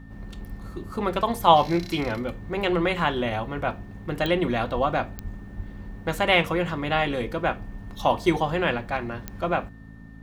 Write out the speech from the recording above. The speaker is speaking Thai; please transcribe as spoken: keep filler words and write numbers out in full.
คือคือมันก็ต้องซ้อมจริงๆอ่ะแบบไม่งั้นมันไม่ทันแล้วมันแบบมันจะเล่นอยู่แล้วแต่ว่าแบบนักแสดงเขายังทำไม่ได้เลยก็แบบขอคิวเขาให้หน่อยละกันนะก็แบบ